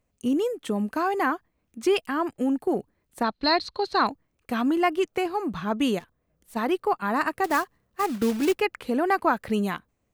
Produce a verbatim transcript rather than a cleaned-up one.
ᱤᱧᱤᱧ ᱪᱚᱢᱠᱟᱣ ᱮᱱᱟ ᱡᱮ ᱟᱢ ᱩᱱᱠᱩ ᱥᱟᱯᱞᱟᱭᱟᱨᱥ ᱠᱚ ᱥᱟᱶ ᱠᱟᱹᱢᱤ ᱞᱟᱹᱜᱤᱫ ᱛᱮᱦᱚᱸᱢ ᱵᱷᱟᱹᱵᱤᱭᱟ ᱾ ᱥᱟᱹᱨᱤ ᱠᱚ ᱟᱲᱟᱜ ᱟᱠᱟᱫᱟ ᱟᱨ ᱰᱩᱯᱞᱤᱠᱮᱴ ᱠᱷᱮᱞᱳᱱᱟ ᱠᱚ ᱟᱹᱠᱷᱨᱤᱧᱟ ᱾